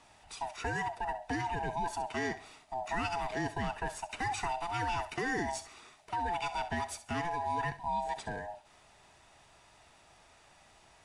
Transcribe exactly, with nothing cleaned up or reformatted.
to try to put a bid on a horse's pay and dragging it halfway across the country on an area of cows. They want to get their boats out of the water all the time.